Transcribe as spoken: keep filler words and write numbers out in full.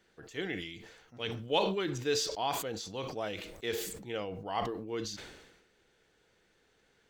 opportunity. Like, what would this offense look like if, you know, Robert Woods